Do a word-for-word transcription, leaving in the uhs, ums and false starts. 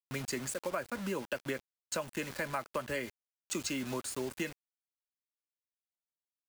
Minh Chính sẽ có bài phát biểu đặc biệt trong phiên khai mạc toàn thể, chủ trì một số phiên